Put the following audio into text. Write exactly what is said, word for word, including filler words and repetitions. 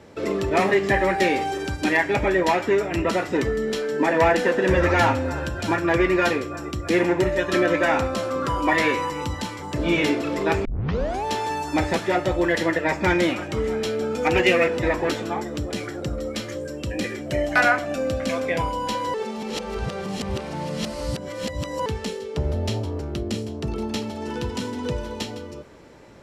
వ్యవహరించినటువంటి మరి Edlapalli Vasu and brothers మరి వారి చేతుల మీదుగా మరి నవీన్ గారు వీరి ముగ్గురు చేతుల మీదుగా మరి ఈ మరి సబ్జాలతో కూడినటువంటి రత్నాన్ని అందజేయవలసిందిగా కోరుతున్నాం. ఓకే